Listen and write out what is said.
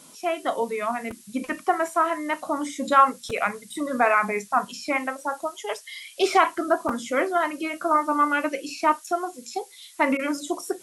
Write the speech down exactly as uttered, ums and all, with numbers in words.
şey de oluyor hani gidip de mesela hani ne konuşacağım ki hani bütün gün beraberiz tam iş yerinde mesela konuşuyoruz iş hakkında konuşuyoruz ve hani geri kalan zamanlarda da iş yaptığımız için hani birbirimizi çok sık